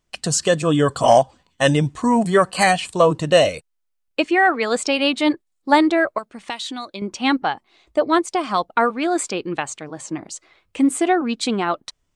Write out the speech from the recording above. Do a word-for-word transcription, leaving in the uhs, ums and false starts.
to schedule your call and improve your cash flow today. If you're a real estate agent, lender, or professional in Tampa that wants to help our real estate investor listeners, consider reaching out